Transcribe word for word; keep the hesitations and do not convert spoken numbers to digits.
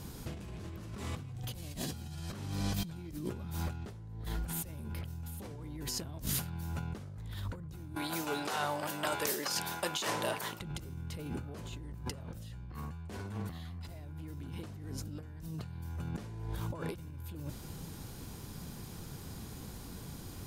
Can you think for yourself? Or do you allow another's agenda to dictate what you're dealt? Have your behaviors learned or influenced?